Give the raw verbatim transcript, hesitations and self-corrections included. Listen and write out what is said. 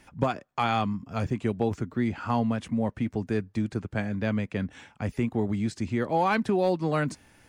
But um, I think you'll both agree how much more people did due to the pandemic. And I think where we used to hear, oh, I'm too old to learn.